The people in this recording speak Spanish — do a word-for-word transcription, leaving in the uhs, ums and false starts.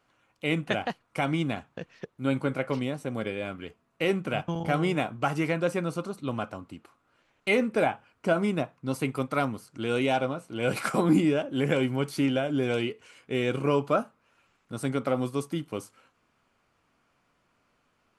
Entra, camina, no encuentra comida, se muere de hambre. Entra, No. camina, va llegando hacia nosotros, lo mata un tipo. Entra, camina, nos encontramos. Le doy armas, le doy comida, le doy mochila, le doy eh, ropa. Nos encontramos dos tipos.